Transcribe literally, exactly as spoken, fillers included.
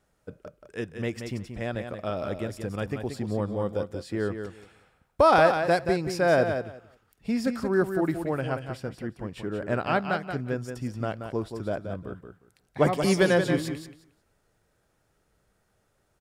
it, it makes teams panic uh, uh, against him, and I think we'll see more and more of that this year. But that being said, he's a career forty-four point five percent three-point shooter, and I'm not convinced he's not close to that number. Like, even as you...